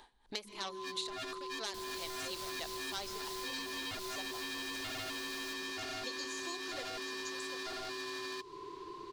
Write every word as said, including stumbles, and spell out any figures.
Miss Calhoun shot a quick glance at him as he walked up beside her. It is so good of you to trust them.